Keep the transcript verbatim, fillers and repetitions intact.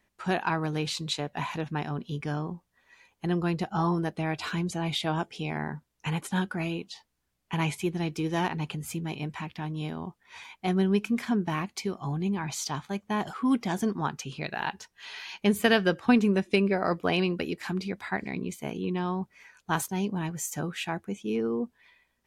put our relationship ahead of my own ego. And I'm going to own that there are times that I show up here and it's not great. And I see that I do that and I can see my impact on you. And when we can come back to owning our stuff like that, who doesn't want to hear that? Instead of the pointing the finger or blaming, but you come to your partner and you say, you know, last night when I was so sharp with you,